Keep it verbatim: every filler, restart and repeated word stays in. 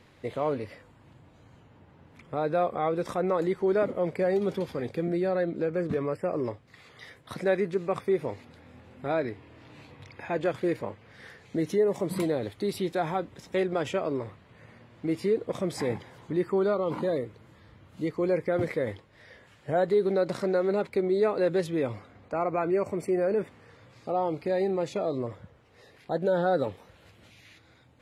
لك هذا عاود دخلنا لي كولر راهم كاين متوفرين، كميه راهي لاباس بها ما شاء الله. اختنا هذه جبه خفيفه، هذه حاجه خفيفه ميتين وخمسين الف، تيسي تاعها ثقيل ما شاء الله ميتين وخمسين. لي كولر راهم كاين، لي كولر كامل كاين. هذه قلنا دخلنا منها بكميه لاباس بها تاع ربعمية وخمسين الف، راهم كاين ما شاء الله. عندنا هذا